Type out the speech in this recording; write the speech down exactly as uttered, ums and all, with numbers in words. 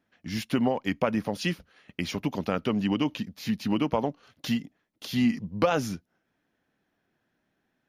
justement, et pas défensif. Et surtout quand tu as un Tom Thibodeau qui, Thibodeau, pardon, qui, qui base